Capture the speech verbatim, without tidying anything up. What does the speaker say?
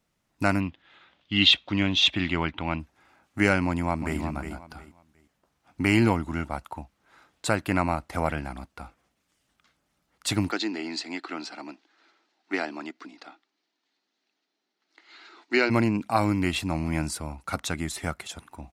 나는 이십구 년 십일 개월 동안 외할머니와 매일 만났다. 매일 얼굴을 봤고 짧게나마 대화를 나눴다. 지금까지 내 인생에 그런 사람은 외할머니뿐이다. 외할머니는 아흔넷이 넘으면서 갑자기 쇠약해졌고